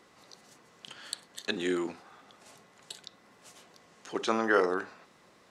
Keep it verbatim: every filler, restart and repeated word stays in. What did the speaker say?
and you put them together